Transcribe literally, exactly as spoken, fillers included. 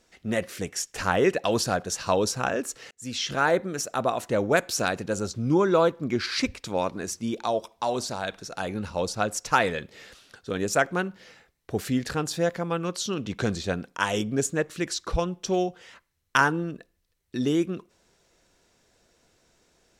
Netflix teilt außerhalb des Haushalts. Sie schreiben es aber auf der Webseite, dass es nur Leuten geschickt worden ist, die auch außerhalb des eigenen Haushalts teilen. So, und jetzt sagt man, Profiltransfer kann man nutzen und die können sich dann ein eigenes Netflix-Konto anlegen.